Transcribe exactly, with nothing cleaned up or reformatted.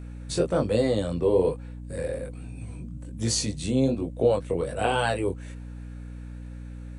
Você também andou é, decidindo contra o erário.